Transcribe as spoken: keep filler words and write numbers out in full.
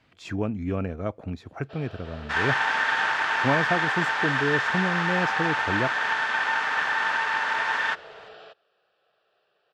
지원위원회가 공식 활동에 들어가는데요. 중앙사고수습본부의 성형내 사회 전략